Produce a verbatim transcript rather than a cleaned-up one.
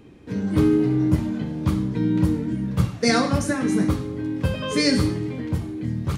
They all don't sound the same. See,